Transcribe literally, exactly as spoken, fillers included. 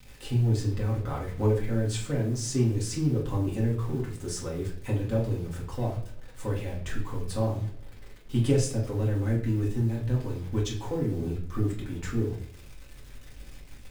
The king was in doubt about it. One of Herod's friends, seeing a seam upon the inner coat of the slave and a doubling of the cloth, for he had two coats on, he guessed that the letter might be within that doubling, which accordingly proved to be true.